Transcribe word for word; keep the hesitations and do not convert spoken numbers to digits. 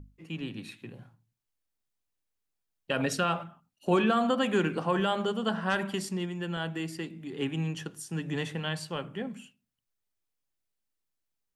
ile ilişkili. Ya mesela Hollanda'da görür. Hollanda'da da herkesin evinde neredeyse evinin çatısında güneş enerjisi var, biliyor musun?